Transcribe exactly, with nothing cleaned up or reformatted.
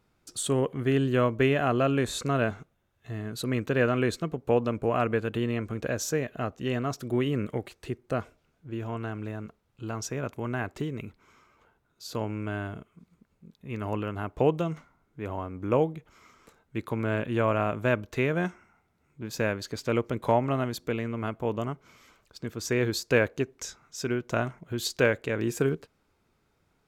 så vill jag be alla lyssnare eh, som inte redan lyssnar på podden på arbetartidningen punkt se att genast gå in och titta. Vi har nämligen lanserat vår nättidning som eh, innehåller den här podden. Vi har en blogg. Vi kommer göra webb-tv. Det vill säga vi ska ställa upp en kamera när vi spelar in de här poddarna. Så ni får se hur stökigt ser ut här och hur stökiga vi ser ut.